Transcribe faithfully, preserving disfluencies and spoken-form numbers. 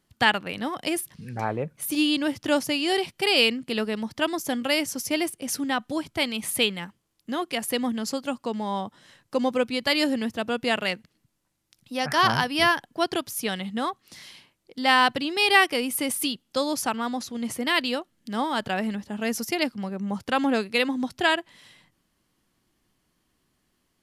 tarde, ¿no? Es Dale. Si nuestros seguidores creen que lo que mostramos en redes sociales es una puesta en escena, ¿no? Que hacemos nosotros como, como propietarios de nuestra propia red. Y acá Ajá. había cuatro opciones, ¿no? La primera que dice, sí, todos armamos un escenario, ¿no? A través de nuestras redes sociales, como que mostramos lo que queremos mostrar.